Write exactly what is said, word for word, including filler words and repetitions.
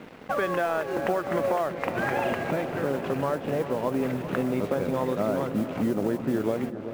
And uh, support from afar. Thanks for, for March and April. I'll be in, in the okay. all those two months. You, you gonna wait for your luggage?